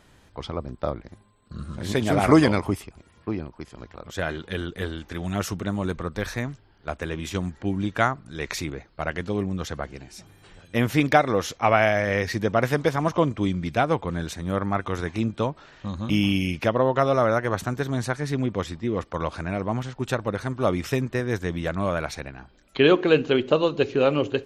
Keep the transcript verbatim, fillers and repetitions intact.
Cosa lamentable. Uh-huh. Eso influye en el juicio. Influye en el juicio, claro. O sea, el, el, el Tribunal Supremo le protege, la televisión pública le exhibe, para que todo el mundo sepa quién es. En fin, Carlos, a ver, si te parece, empezamos con tu invitado, con el señor Marcos de Quinto, uh-huh. y que ha provocado, la verdad, que bastantes mensajes y muy positivos, por lo general. Vamos a escuchar, por ejemplo, a Vicente desde Villanueva de la Serena. Creo que el entrevistado de Ciudadanos de